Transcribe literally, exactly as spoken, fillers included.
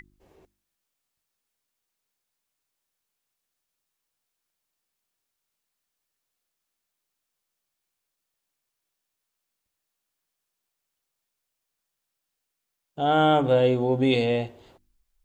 हाँ भाई वो भी है।